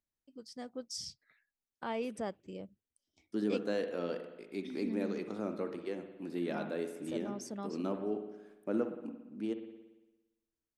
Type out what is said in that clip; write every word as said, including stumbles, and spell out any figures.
कुछ ना कुछ आ ही जाती है। तुझे पता एक। है अ, एक एक मैं हम्म। एक और सुनाता हूँ, ठीक है, मुझे हाँ, याद आया इसलिए। सुनाओ सुनाओ तो ना सुनाओ। वो मतलब ये